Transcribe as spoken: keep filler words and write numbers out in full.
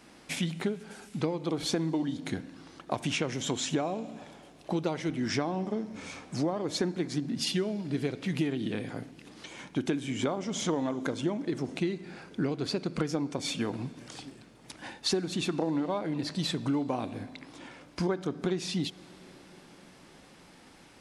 d'ordre symbolique, affichage social, codage du genre, voire simple exhibition des vertus guerrières. De tels usages seront à l'occasion évoqués lors de cette présentation. Celle-ci se bornera à une esquisse globale. Pour être précis,